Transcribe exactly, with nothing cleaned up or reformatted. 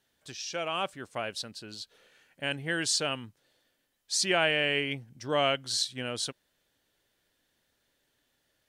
to shut off your five senses. And here's some C I A drugs, you know, some